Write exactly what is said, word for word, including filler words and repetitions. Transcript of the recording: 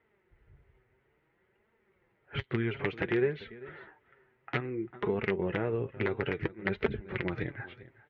Estudios posteriores han corroborado la corrección de estas informaciones.